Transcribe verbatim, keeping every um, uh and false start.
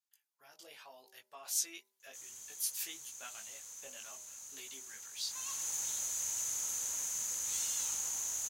Radley Hall est passé à une petite fille du baronnet, Penelope, Lady Rivers.